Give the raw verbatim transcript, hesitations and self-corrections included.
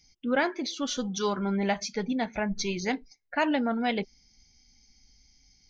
Durante il suo soggiorno nella cittadina francese, Carlo Emanuele